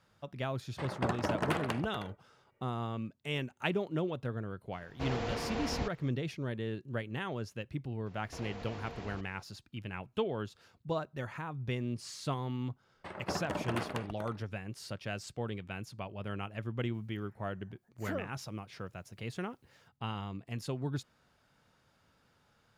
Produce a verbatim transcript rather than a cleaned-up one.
the Galaxy is supposed to release that. We're going to know. Um, and I don't know what they're going to require. You know, the C D C recommendation right, is, right now is that people who are vaccinated don't have to wear masks even outdoors, but there have been some exceptions for large events, such as sporting events, about whether or not everybody would be required to be, wear sure. masks. I'm not sure if that's the case or not. Um, and so we're just